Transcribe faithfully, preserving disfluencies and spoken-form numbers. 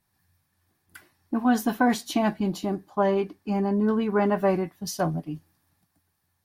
It was the first championship played in a newly renovated facility.